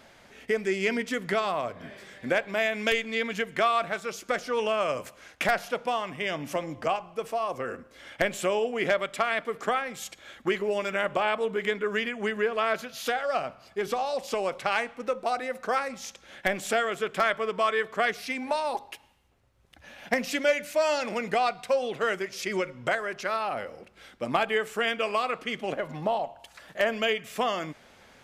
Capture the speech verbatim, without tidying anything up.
in the image of God. And that man made in the image of God has a special love cast upon him from God the Father. And so we have a type of Christ. We go on in our Bible, begin to read it, we realize that Sarah is also a type of the body of Christ. And Sarah's a type of the body of Christ. She mocked. And she made fun when God told her that she would bear a child. But my dear friend, a lot of people have mocked and made fun